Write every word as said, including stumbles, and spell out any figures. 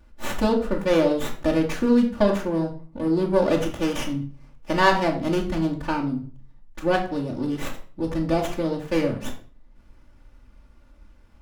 still prevails that a truly cultural or liberal education cannot have anything in common, directly at least, with industrial affairs.